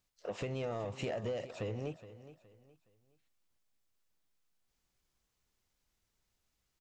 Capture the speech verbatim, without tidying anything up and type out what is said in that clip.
رافينيا في اداء، فاهمني؟